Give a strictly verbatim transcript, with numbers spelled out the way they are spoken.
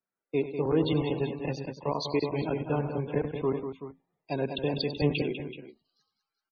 It originated as a cross between a Duncan grapefruit and a twentieth century.